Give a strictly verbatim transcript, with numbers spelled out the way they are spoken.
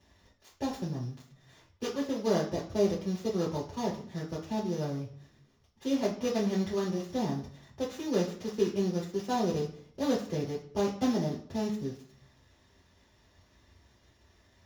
Specimen. It was a word that played a considerable part in her vocabulary. She had given him to understand that she wished to see English society illustrated by eminent places.